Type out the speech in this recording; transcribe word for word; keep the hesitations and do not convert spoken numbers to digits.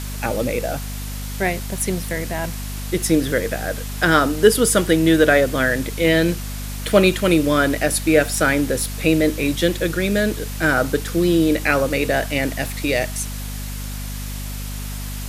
Alameda. Right. That seems very bad. It seems very bad. Um, this was something new that I had learned. In twenty twenty-one, S B F signed this payment agent agreement uh, between Alameda and F T X.